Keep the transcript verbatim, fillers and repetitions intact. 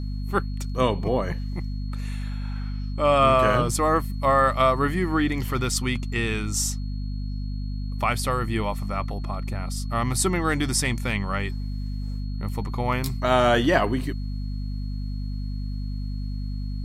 Oh, boy. uh, okay. So our, our uh, review reading for this week is five-star review off of Apple Podcasts. I'm assuming we're going to do the same thing, right? We're going to flip a coin? Uh, yeah, we could...